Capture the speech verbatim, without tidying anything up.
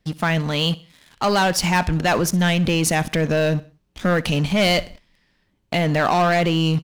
he finally allowed it to happen. But that was nine days after the hurricane hit, and they're already